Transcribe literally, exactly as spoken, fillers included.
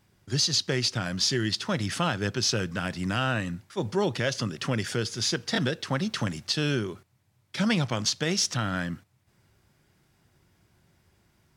This is Spacetime Series twenty-five, Episode ninety-nine, for broadcast on the twenty-first of September twenty twenty-two. Coming up on Spacetime.